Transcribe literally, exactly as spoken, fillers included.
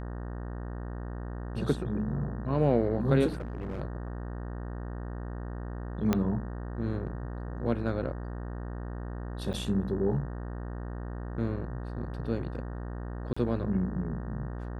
結構ちょっと、まあまあわかりやすかった今。今のうん。我ながら。写真のとこうん。その例えみたいな。言葉の。うんうん